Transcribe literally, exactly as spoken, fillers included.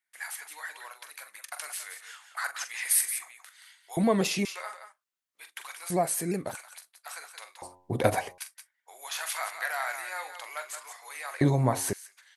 الحفله دي واحد ورا التاني كان بيتقتل في ومحدش بيحس بيهم. وهما ماشيين بقى بنته كانت نازله على السلم اخدت اخدت طلقه واتقتلت. هو شافها قام جرى عليها وطلعت في الروح وهي على ايدهم مع السلم.